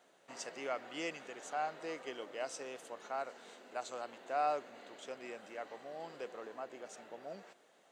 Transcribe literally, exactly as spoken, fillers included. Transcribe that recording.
Iniciativa bien interesante que lo que hace es forjar lazos de amistad, construcción de identidad común, de problemáticas en común.